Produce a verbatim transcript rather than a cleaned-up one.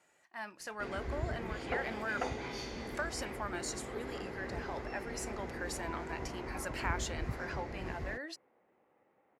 Um, so we're local and we're here and we're first and foremost just really eager to help. Every single person on that team has a passion for helping others.